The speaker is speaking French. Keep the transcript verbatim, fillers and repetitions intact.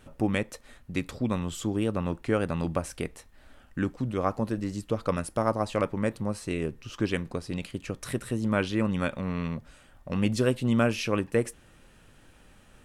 pommettes, des trous dans nos sourires, dans nos cœurs et dans nos baskets. Le coup de raconter des histoires comme un sparadrap sur la pommette, moi c'est tout ce que j'aime, quoi. C'est une écriture très très imagée, on, ima- on, on met direct une image sur les textes.